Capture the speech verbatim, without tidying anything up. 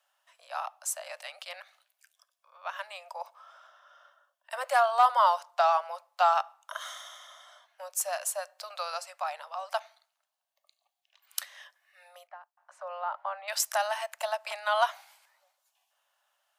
Ja se jotenkin vähän niinku, en mä tiedä lamauttaa, mutta, mutta se, se tuntuu tosi painavalta. Mitä sulla on just tällä hetkellä pinnalla?